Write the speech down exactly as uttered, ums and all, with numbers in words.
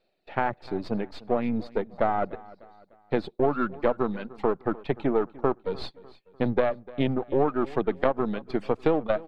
taxes and explains that God has ordered government for a particular purpose, and that in order for the government to fulfill that